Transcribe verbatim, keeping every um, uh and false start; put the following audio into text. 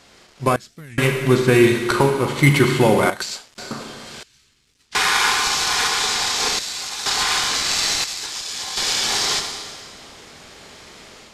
by spraying it with a coat of Future Flowax.